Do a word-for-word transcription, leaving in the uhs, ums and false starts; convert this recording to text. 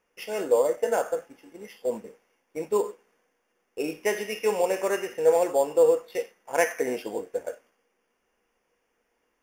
সঙ্গে লড়াইতে না আপনার কিছু জিনিস কমবে। কিন্তু এইটা যদি কেউ মনে করে যে সিনেমা হল বন্ধ হচ্ছে, আর একটা জিনিসও বলতে হয়,